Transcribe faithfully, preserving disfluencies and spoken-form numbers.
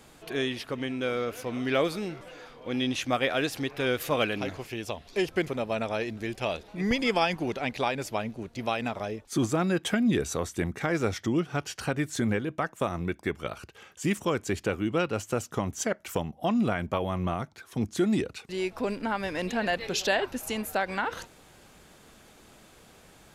Ich komme in, äh, vom Mühlhausen und ich mache alles mit äh, Forellen. Heiko Feser. Ich bin von der Weinerei in Wildtal. Mini-Weingut, ein kleines Weingut, die Weinerei. Susanne Tönjes aus dem Kaiserstuhl hat traditionelle Backwaren mitgebracht. Sie freut sich darüber, dass das Konzept vom Online-Bauernmarkt funktioniert. Die Kunden haben im Internet bestellt bis Dienstagnacht.